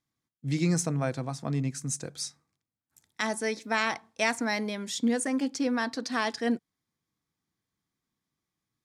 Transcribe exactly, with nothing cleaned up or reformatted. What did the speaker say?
Wie ging es dann weiter? Was waren die nächsten Steps? Also ich war erstmal in dem Schnürsenkelthema total drin.